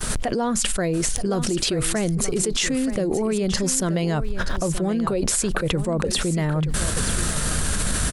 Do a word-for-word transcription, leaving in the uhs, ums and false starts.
That last phrase, that lovely last to your friends, is a true though oriental summing up of one great secret of Robert's renown.